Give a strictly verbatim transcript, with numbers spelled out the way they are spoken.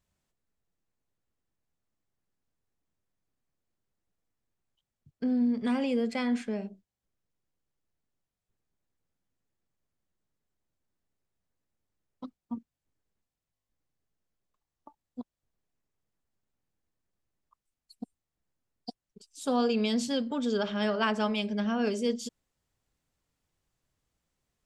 嗯，哪里的蘸水？说里面是不只含有辣椒面，可能还会有一些汁。